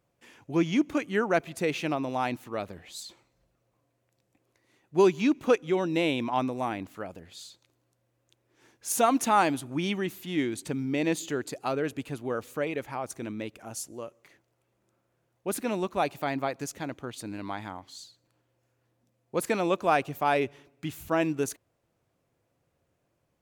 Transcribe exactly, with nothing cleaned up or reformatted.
Will you put your reputation on the line for others? Will you put your name on the line for others? Sometimes we refuse to minister to others because we're afraid of how it's going to make us look. What's it going to look like if I invite this kind of person into my house? What's it going to look like if I befriend this?